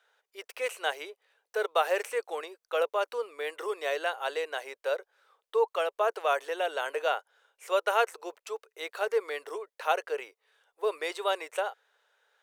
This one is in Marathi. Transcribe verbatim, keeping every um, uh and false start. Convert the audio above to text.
इतकेच नाही, तर बाहेरचे कोणी कळपातून मेंढरू न्यायला आले नाही तर, तो कळपात वाढलेला लांडगा स्वतःच गुपचूप एखादे मेंढरू ठार करी व मेजवानीचा